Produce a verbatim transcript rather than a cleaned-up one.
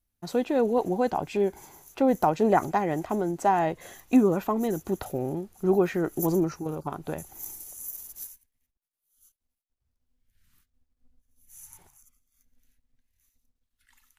所以这个我我会导致，这会导致两代人他们在育儿方面的不同。如果是我这么说的话，对。